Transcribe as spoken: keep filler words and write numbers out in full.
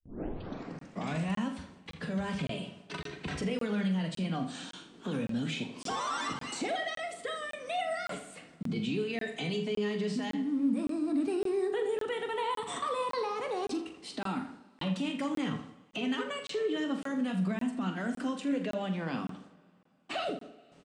I have karate. Today we're learning how to channel our emotions. To another star near us! Did you hear anything I just said? A little bit of an air, a little lot of magic. Star, I can't go now. And I'm not sure you have a firm enough grasp on Earth culture to go on your own. Hey!